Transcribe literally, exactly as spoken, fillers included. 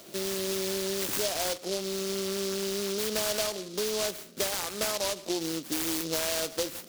أنشأكم من الأرض واستعمركم فيها